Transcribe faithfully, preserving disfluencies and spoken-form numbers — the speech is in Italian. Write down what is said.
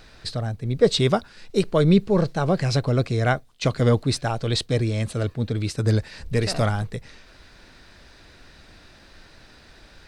Il ristorante mi piaceva e poi mi portavo a casa quello che era ciò che avevo acquistato, l'esperienza dal punto di vista del, del certo. ristorante.